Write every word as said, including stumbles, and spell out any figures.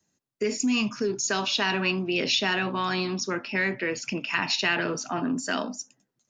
This may include self-shadowing via shadow volumes, where characters can cast shadows on themselves.